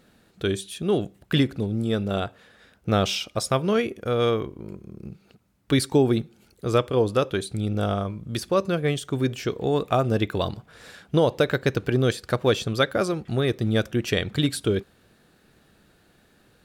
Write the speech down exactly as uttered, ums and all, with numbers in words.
То есть, ну, кликнул не на наш основной э, поисковый запрос, да, то есть не на бесплатную органическую выдачу, а на рекламу. Но так как это приносит к оплаченным заказам, мы это не отключаем. Клик стоит